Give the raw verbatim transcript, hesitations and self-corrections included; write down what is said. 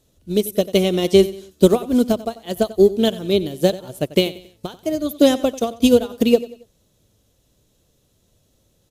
Miss करते हैं matches तो robin Uthappa as a opener हमें नजर आ सकते हैं। बात करें दोस्तों यहाँ पर चौथी और आखिरी